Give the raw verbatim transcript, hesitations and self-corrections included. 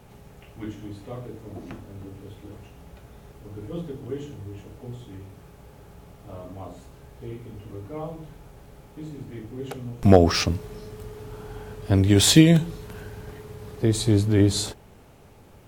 which we started from the first lecture. But the first equation, which of course we uh, must take into account, this is the equation of motion. And you see, this is this